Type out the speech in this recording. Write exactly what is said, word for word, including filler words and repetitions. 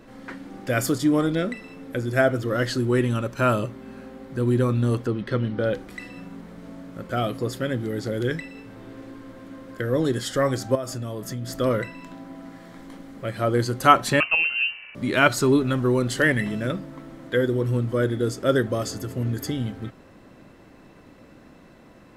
That's what you want to know? As it happens, we're actually waiting on a pal that we don't know if they'll be coming back. A pal, a close friend of yours, are they? They're only the strongest boss in all of Team Star. Like how there's a top champ, the absolute number one trainer, you know? They're the one who invited us other bosses to form the team.